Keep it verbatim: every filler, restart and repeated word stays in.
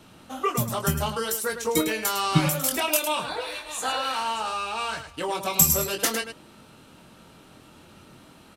You want a man to make you make